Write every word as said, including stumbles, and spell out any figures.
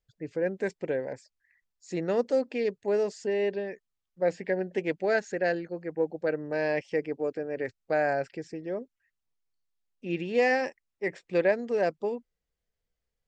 diferentes pruebas. Si noto que puedo ser, eh, básicamente que puedo hacer algo, que puedo ocupar magia, que puedo tener espadas, qué sé yo, iría explorando de a poco